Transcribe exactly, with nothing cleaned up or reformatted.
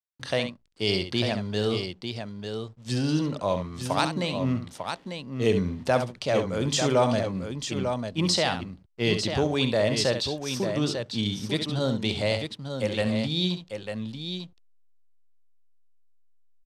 omkring øh, det her med øh, det her med viden om forretningen. forretningen. Øhm, der kan jeg jo ingen tvivl om, at en tvivl om at intern øh, depot, en der er ansat fuldt ud i, i virksomheden, vil have alt andet lige, alt andet lige